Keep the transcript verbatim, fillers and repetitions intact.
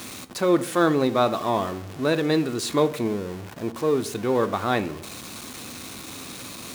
Towed firmly by the arm, led him into the smoking room and closed the door behind them.